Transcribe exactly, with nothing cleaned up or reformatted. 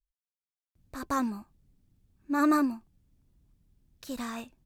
パパもママも嫌い。